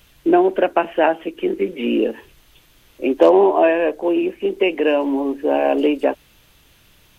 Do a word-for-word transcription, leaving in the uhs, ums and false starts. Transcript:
não ultrapassasse quinze dias. Então, é, com isso, integramos a lei de